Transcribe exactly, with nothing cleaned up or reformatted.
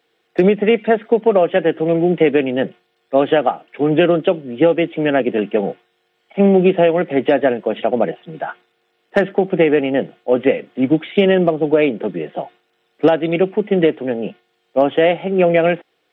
드미트리 페스코프 러시아 대통령궁 대변인은 러시아가 존재론적 위협에 직면하게 될 경우 핵무기 사용을 배제하지 않을 것이라고 말했습니다. 페스코프 대변인은 어제 미국 씨엔엔 방송과의 인터뷰에서 블라디미르 푸틴 대통령이 러시아의 핵 역량을